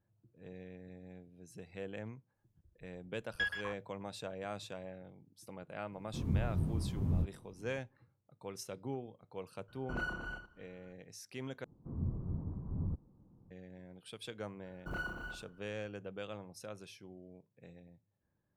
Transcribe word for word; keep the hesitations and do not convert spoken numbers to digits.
וזה הלם, בטח אחרי כל מה שהיה, שהיה, זאת אומרת, היה ממש מאה אחוז שהוא מעריך חוזה, הכל סגור, הכל חתום, הסכים לכך. אני חושב שגם שווה לדבר על הנושא הזה שהוא